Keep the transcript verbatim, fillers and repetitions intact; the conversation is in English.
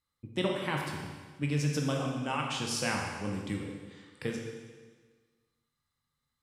They don't have to, because it's an obnoxious sound when they do it. Because